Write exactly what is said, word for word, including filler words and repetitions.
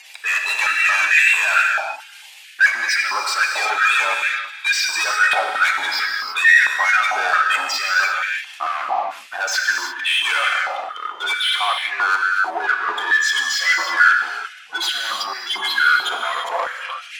Mechanism looks like the other shell. This is the other type of mechanism that you can find out there inside. Um, it has to do with the, uh, the top here, the way it rotates inside here. This one's easier to modify.